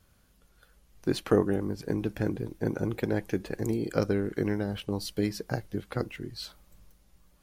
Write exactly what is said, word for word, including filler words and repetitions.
This program is independent and unconnected to any other international space-active countries.